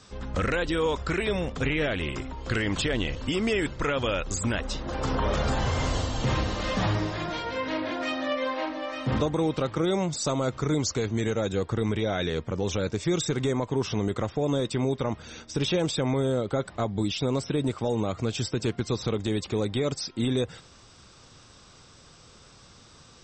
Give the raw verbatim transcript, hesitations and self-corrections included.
Радио Крым Реалии. Крымчане имеют право знать. Доброе утро, Крым. Самое крымское в мире радио «Крым Реалии» продолжает эфир. Сергей Макрушин у микрофона. Этим утром встречаемся мы, как обычно, на средних волнах на частоте пятьсот сорок девять килогерц или